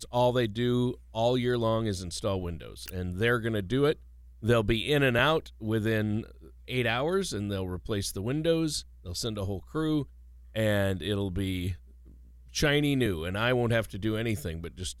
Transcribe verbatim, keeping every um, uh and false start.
all they do all year long is install windows, and they're going to do it. They'll be in and out within eight hours, and they'll replace the windows. They'll send a whole crew, and it'll be shiny new, and I won't have to do anything but just